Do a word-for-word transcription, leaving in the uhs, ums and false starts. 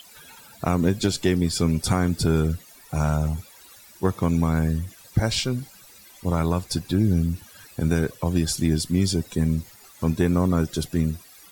Um, it just gave me some time to uh, work on my passion, what I love to do, and, and that obviously is music. And from then on, I've just been